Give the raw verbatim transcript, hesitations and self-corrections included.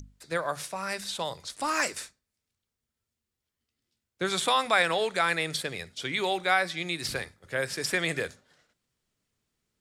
there are five songs. Five. There's a song by an old guy named Simeon. So you old guys, you need to sing, okay? Simeon did.